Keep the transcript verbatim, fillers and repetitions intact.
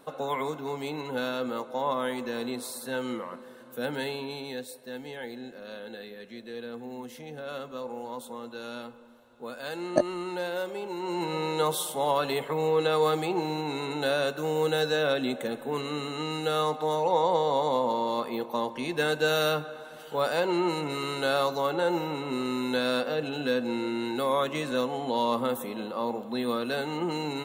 يقعد منها مقاعد للسمع فمن يستمع الآن يجد له شهابا رصدا وأنا منا الصالحون ومنا دون ذلك كنا طرائق قددا وأنا ظننا أن لن نعجز الله في الأرض ولن